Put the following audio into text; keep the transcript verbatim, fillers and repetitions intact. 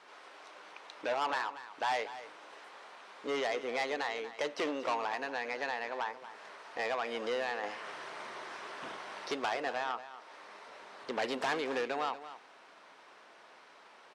Được không nào? Đây. Như vậy thì ngay chỗ này, cái chân còn lại nó là ngay chỗ này nè các bạn. Nè các bạn nhìn như thế này này. chín mươi bảy nè, thấy không? chín mươi bảy, chín mươi tám gì cũng được đúng không?